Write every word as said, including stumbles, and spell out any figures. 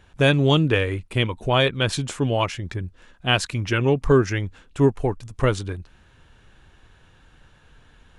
Then one day came a quiet message from Washington asking General Pershing to report to the president.